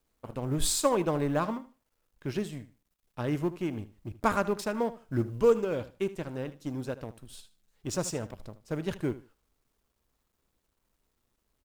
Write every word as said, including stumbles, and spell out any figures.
Alors, dans le sang et dans les larmes que Jésus a évoqué, mais, mais paradoxalement, le bonheur éternel qui nous attend tous. Et ça, c'est important. Ça veut dire que